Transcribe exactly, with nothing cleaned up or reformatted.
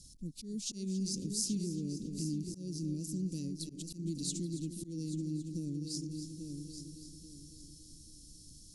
Procure shavings of cedarwood and enclose in muslin bags which can be distributed freely among the clothes.